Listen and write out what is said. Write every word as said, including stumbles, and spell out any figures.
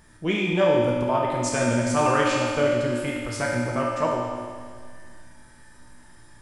We know that the body can stand an acceleration of thirty-two feet per second without trouble.